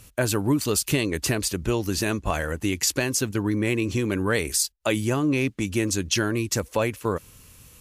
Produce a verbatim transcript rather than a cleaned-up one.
As a ruthless king attempts to build his empire at the expense of the remaining human race, a young ape begins a journey to fight for